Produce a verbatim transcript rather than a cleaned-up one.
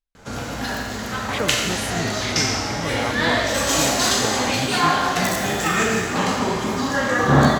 圣科斯是葡萄牙波尔图区的一个堂区。